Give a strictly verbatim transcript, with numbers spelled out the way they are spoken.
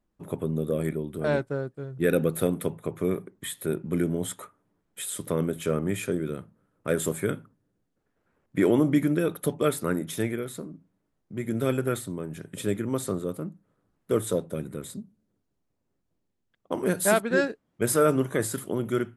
Topkapı'nın da dahil olduğu hani. Evet, evet, evet. Yere batan Topkapı, işte Blue Mosque, işte Sultanahmet Camii, şey bir daha. Ayasofya. Bir onun bir günde toplarsın. Hani içine girersen bir günde halledersin bence. İçine girmezsen zaten dört saatte halledersin. Ama ya Ya sırf bir bu- de mesela Nurkay, sırf onu görüp